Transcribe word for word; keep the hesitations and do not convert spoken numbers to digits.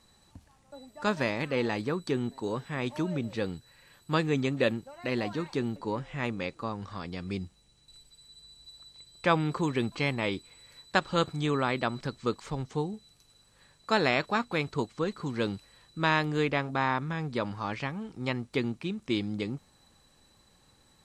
Có vẻ đây là dấu chân của hai chú Minh rừng. Mọi người nhận định đây là dấu chân của hai mẹ con họ nhà Minh. Trong khu rừng tre này, tập hợp nhiều loại động thực vật phong phú. Có lẽ quá quen thuộc với khu rừng mà người đàn bà mang dòng họ rắn nhanh chân kiếm tìm những